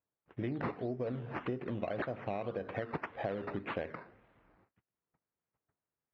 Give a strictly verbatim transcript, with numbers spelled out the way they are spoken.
Links oben steht in weißer Farbe der Text "Parity Check".